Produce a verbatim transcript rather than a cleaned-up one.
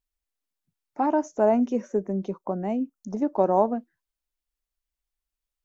Пара стареньких ситеньких коней, дві корови.